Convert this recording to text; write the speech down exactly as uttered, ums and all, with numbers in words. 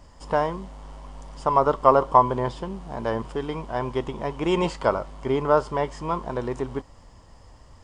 This time some other color combination, and I am filling, I am getting a greenish color. Green was maximum and a little bit